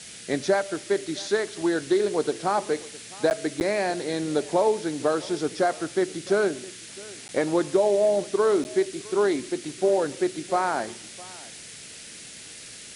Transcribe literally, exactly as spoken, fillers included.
In chapter fifty-six, we are dealing with a topic that began in the closing verses of chapter fifty-two and would go on through fifty-three, fifty-four, and fifty-five.